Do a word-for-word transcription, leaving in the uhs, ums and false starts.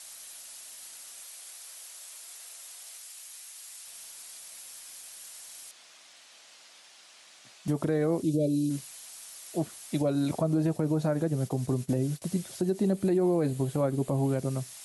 Yo creo, igual, uf, igual cuando ese juego salga, yo me compro un Play. ¿Usted ti- usted ya tiene Play o Xbox o algo para jugar o no?